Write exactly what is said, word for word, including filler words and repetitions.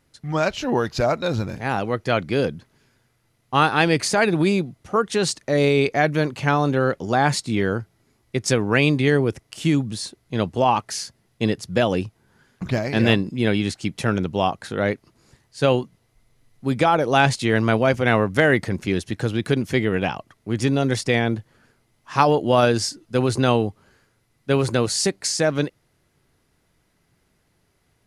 Well, that sure works out, doesn't it? Yeah, it worked out good. I, I'm excited. We purchased a advent calendar last year. It's a reindeer with cubes, you know, blocks in its belly. Okay. And yeah. then, you know, you just keep turning the blocks, right? So we got it last year, and my wife and I were very confused because we couldn't figure it out. We didn't understand how it was. There was no, there was no six, seven,